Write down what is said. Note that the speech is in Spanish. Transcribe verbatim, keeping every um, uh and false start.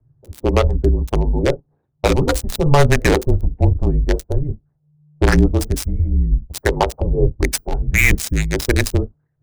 solamente en un solo lugar. Algunos sí son más de quedarse en su punto y ya está ahí, pero hay otros que sí buscan más como expandirse y hacer eso